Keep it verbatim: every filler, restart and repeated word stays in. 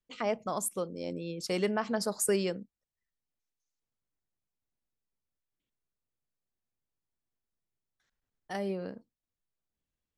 حياتنا اصلا، يعني شايليننا احنا شخصيا. ايوه.